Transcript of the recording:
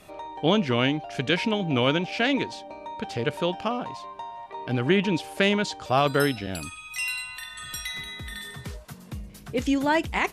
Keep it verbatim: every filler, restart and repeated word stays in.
while enjoying traditional northern shangas, potato-filled pies, and the region's famous cloudberry jam. If you like